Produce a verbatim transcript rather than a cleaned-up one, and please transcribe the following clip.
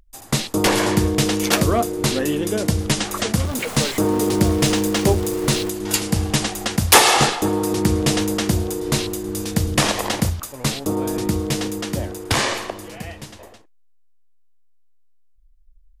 Power up, ready to go.